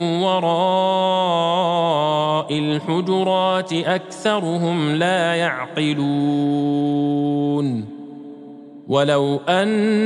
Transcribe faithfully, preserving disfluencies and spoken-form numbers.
وراء الحجرات أكثرهم لا يعقلون ولو أن